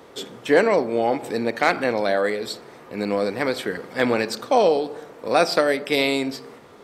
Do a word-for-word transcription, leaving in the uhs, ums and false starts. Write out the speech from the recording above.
General warmth in the continental areas in the northern hemisphere. And when it's cold, less hurricanes,